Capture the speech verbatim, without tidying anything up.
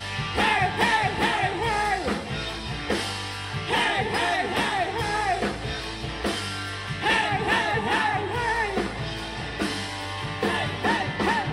Hey, hey, hey, hey! Hey, hey, hey, hey! Hey, hey, hey, hey!